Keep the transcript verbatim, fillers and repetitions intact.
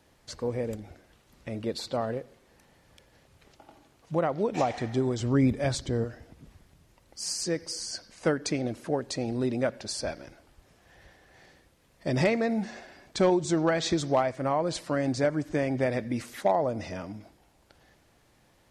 Let's go ahead and, and get started. What I would like to do is read Esther six, thirteen, and fourteen leading up to seven. And Haman told Zeresh, his wife, and all his friends everything that had befallen him